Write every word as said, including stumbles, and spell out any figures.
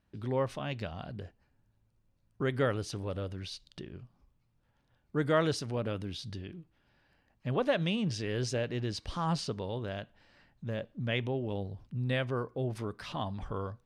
glorify God regardless of what others do. Regardless of what others do. And what that means is that it is possible that that Mabel will never overcome her